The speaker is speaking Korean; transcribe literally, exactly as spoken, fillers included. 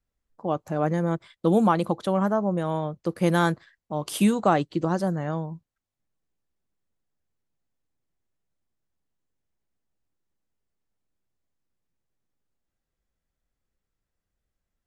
것 같아요. 왜냐면 너무 많이 걱정을 하다 보면 또 괜한 어, 기우가 있기도 하잖아요.